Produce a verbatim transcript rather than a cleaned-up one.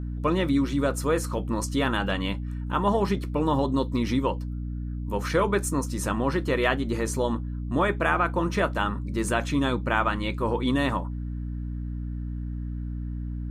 plne využívať svoje schopnosti a nadanie a mohol žiť plnohodnotný život. Vo všeobecnosti sa môžete riadiť heslom Moje práva končia tam, kde začínajú práva niekoho iného.